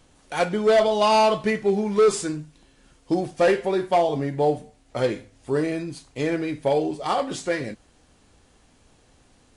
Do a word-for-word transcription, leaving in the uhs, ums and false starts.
I do have a lot of people who listen, who faithfully follow me, both, hey, friends, enemy, foes. I understand.